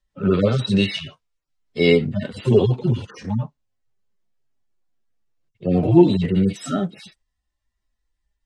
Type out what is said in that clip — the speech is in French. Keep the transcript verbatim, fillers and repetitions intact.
le vagin se déchire. Et ben, il faut le recoudre, tu vois. Et en gros, il y a des médecins qui,